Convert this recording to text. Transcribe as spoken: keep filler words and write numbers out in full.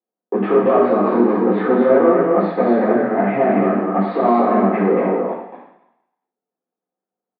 The toolbox included a screwdriver, a spanner, a hammer, a saw, and a drill.